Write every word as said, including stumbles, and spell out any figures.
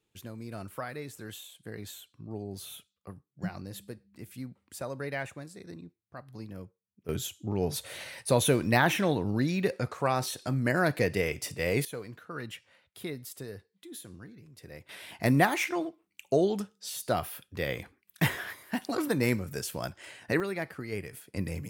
there's no meat on Fridays. There's various rules around this, but if you celebrate Ash Wednesday, then you probably know those rules. It's also National Read Across America Day today, so encourage kids to do some reading today. And National Old Stuff Day. I love the name of this one. They really got creative in naming